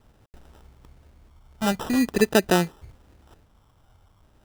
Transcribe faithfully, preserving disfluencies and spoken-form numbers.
Один три кота.